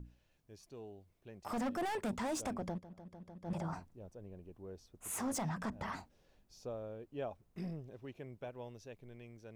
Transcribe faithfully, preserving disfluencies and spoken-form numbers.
孤独なんて大したことだけど、そうじゃなかった。